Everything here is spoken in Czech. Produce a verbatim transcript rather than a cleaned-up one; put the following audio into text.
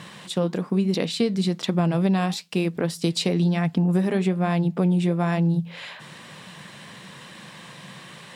začalo trochu víc řešit, že třeba novinářky prostě čelí nějakému vyhrožování, ponižování.